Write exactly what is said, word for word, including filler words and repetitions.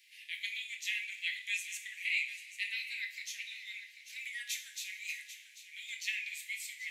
And with no agenda, like a business card, hey, and not that I cut you along, come to our church and we have church, no agendas whatsoever.